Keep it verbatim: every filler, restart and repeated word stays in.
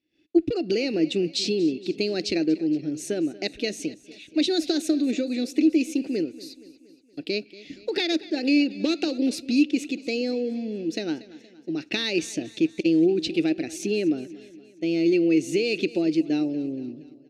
O problema de um time que tem um atirador como o Hansama é porque, assim, imagina uma situação de um jogo de uns trinta e cinco minutos, ok? O cara ali bota alguns piques que tenham, sei lá, uma Kai'Sa, que tem ult que vai pra cima, tem ali um E Z que pode dar um,